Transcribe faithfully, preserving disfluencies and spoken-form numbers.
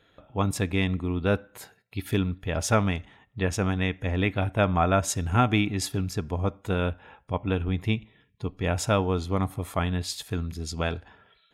Once again Gurudatt की film प्यासा में, जैसा मैंने पहले कहा था, माला सिन्हा भी इस फिल्म से बहुत पॉपुलर हुई थी, तो प्यासा was one of her finest films as well.